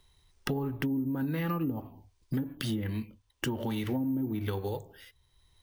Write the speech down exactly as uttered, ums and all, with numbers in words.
Pol dul ma neno lok me pyem tuko i rom me wi lobo